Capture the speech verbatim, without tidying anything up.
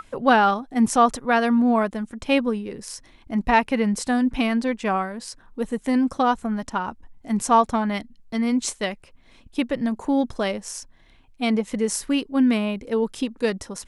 it well and salt it rather more than for table use, and pack it in stone pans or jars, with a thin cloth on the top, and salt on it an inch thick. Keep it in a cool place, and if it is sweet when made, it will keep good till spring.